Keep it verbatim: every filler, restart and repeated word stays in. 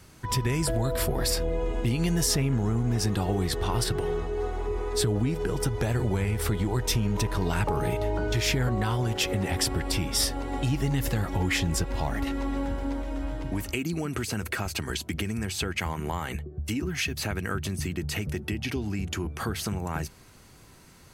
Today's workforce, being in the same room isn't always possible. So we've built a better way for your team to collaborate, to share knowledge and expertise, even if they're oceans apart. With eighty-one percent of customers beginning their search online, dealerships have an urgency to take the digital lead to a personalized